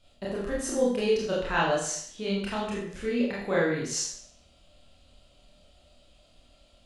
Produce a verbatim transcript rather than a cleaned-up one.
At the principal gate of the palace, he encountered three equerries.